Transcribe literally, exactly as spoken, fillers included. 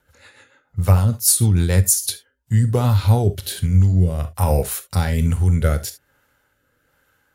war zuletzt überhaupt nur auf hundert.